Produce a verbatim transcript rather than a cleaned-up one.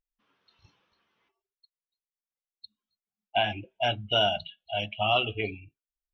And at that I told him